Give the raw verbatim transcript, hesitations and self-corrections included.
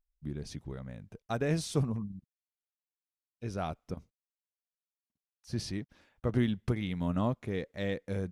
sicuramente. Adesso non... Esatto. Sì, sì, proprio il primo, no? Che è eh,